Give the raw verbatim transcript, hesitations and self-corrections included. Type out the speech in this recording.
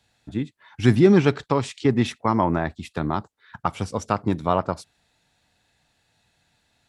że wiemy, że ktoś kiedyś kłamał na jakiś temat, a przez ostatnie dwa lata